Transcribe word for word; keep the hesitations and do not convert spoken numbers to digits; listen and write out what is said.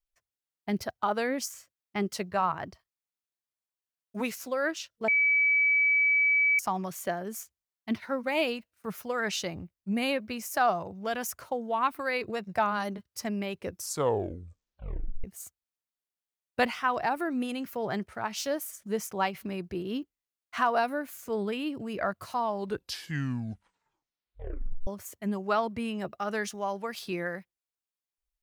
and to others and to God. We flourish, like the psalmist says, and hooray for flourishing. May it be so. Let us cooperate with God to make it so. But however meaningful and precious this life may be, however fully we are called to and the well-being of others while we're here,